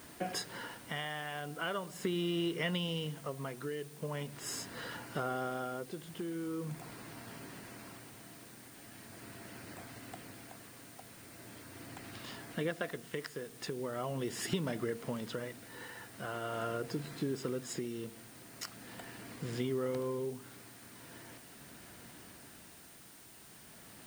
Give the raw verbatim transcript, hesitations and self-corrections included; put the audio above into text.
And I don't see any of my grid points. Uh, doo -doo -doo. I guess I could fix it to where I only see my grid points, right? Uh, doo -doo -doo. So let's see. Zero.